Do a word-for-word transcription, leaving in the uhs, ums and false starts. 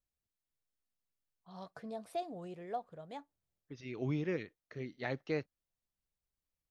아, 그냥 생 오이를 넣어, 그러면? 그지? 오이를 그 얇게